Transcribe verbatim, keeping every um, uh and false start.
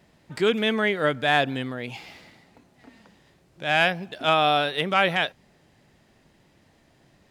Good memory or a bad memory? Bad. Uh, anybody have?